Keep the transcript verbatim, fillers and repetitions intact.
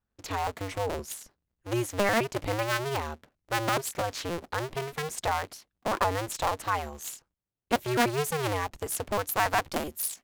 Tile controls. These vary depending on the app, but most let you unpin from start or uninstall tiles. If you are using an app that supports live updates,